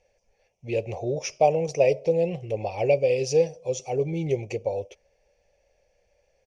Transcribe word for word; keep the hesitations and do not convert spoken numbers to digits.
werden Hochspannungsleitungen normalerweise aus Aluminium gebaut.